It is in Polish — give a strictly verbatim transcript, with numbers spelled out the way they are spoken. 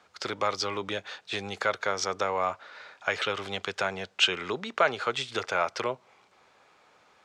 który bardzo lubię. Dziennikarka zadała Eichlerówie pytanie, czy lubi pani chodzić do teatru?